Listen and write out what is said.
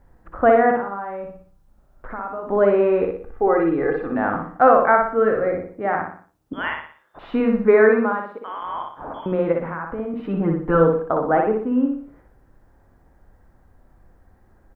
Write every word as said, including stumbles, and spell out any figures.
Claire and I, probably forty years from now. Oh, absolutely. Yeah. She's very much made it happen. She has built a legacy.